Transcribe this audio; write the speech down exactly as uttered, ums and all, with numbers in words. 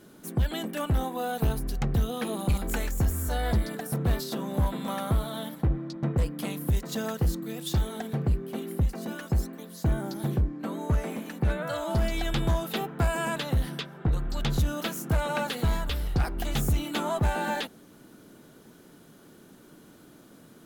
Women don't know what else to do. It takes a certain special woman. They can't fit your description. They can't fit your description. No way, girl. The way you move your body, look what you done started. I can't see nobody.